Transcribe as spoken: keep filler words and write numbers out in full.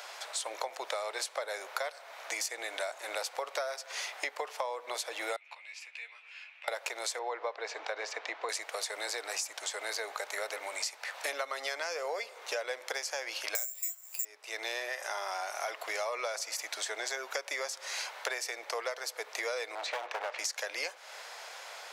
Son computadores para educar, dicen en, la, en las portadas, y por favor nos ayudan con este tema para que no se vuelva a presentar este tipo de situaciones en las instituciones educativas del municipio. En la mañana de hoy, ya la empresa de vigilancia que tiene a, al cuidado las instituciones educativas presentó la respectiva denuncia ante la Fiscalía.